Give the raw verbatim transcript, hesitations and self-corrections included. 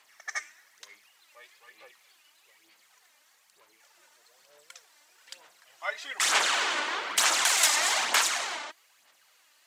Wait, wait, wait. All right, shoot him.